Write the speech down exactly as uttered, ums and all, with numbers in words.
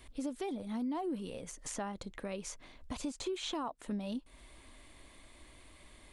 He's a villain, I know he is, asserted Grace, but he's too sharp for me.